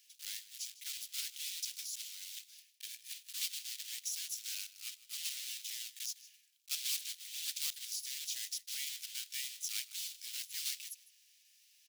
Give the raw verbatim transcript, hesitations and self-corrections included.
right, which comes back into the soil, and, and probably to make sense of that, I'm, I'm going to read you, because I loved it. When you were talking to the students, you explained the methane cycle, and I feel like it's,